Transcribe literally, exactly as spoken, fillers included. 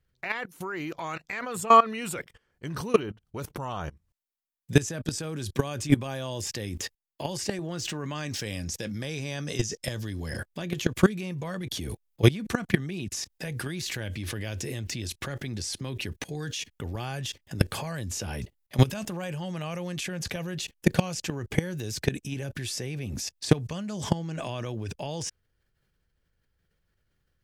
ad-free on Amazon Music, included with Prime. This episode is brought to you by Allstate. Allstate wants to remind fans that mayhem is everywhere, like at your pregame barbecue. While you prep your meats, that grease trap you forgot to empty is prepping to smoke your porch, garage, and the car inside. And without the right home and auto insurance coverage, the cost to repair this could eat up your savings. So bundle home and auto with Allstate.